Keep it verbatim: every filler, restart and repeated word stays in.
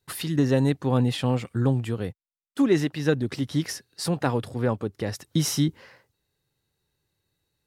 au fil des années pour un échange longue durée. Tous les épisodes de ClickX sont à retrouver en podcast ici